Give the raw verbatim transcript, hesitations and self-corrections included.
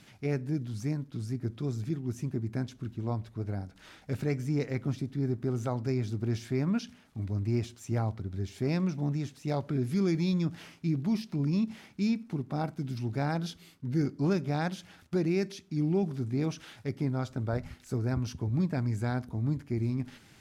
é de duzentos e catorze vírgula cinco habitantes por quilómetro quadrado. A freguesia é constituída pelas aldeias de Brasfemes, um bom dia especial para Brasfemes, bom dia especial para Vilarinho e Bustelim, e por parte dos lugares de Lagares, Paredes e Logo de Deus, a quem nós também saudamos com muita amizade, com muito carinho.